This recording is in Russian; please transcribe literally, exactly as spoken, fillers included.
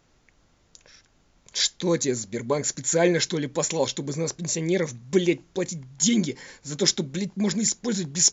Что тебе, Сбербанк специально что ли послал, чтобы из нас пенсионеров, блять, платить деньги за то, что, блять, можно использовать бесплатно?